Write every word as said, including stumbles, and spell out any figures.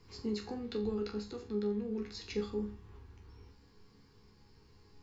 снять комнату город ростов на дону улица чехова